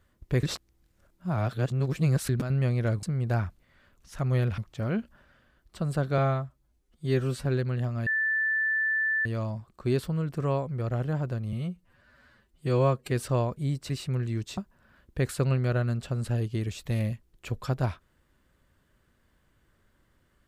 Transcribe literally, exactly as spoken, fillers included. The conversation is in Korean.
백아가 누구시냐 십만 명이라고 했습니다. 사무엘 육 절 천사가 예루살렘을 향하여 그의 손을 들어 멸하려 하더니 여호와께서 이 지심을 뉘우치사 백성을 멸하는 천사에게 이르시되 족하다.